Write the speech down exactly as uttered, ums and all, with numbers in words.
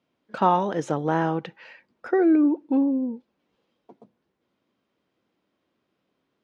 Call is a loud curlew.